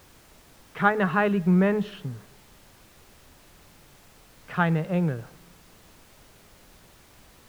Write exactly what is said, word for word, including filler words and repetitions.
keine heiligen Menschen, keine Engel.